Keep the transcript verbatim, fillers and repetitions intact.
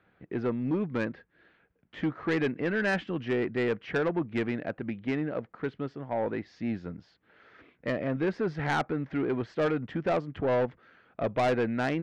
is a movement to create an International Day of Charitable Giving at the beginning of Christmas and holiday seasons. And, and this has happened through, it was started in two thousand twelve uh, by the nine